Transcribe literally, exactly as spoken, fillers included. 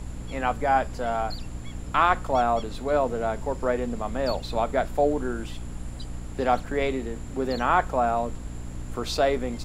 and I've got uh, iCloud as well that I incorporate into my mail. So I've got folders that I've created within iCloud for saving